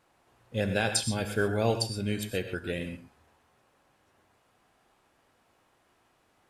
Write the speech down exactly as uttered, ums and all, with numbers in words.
And that's my farewell to the newspaper game.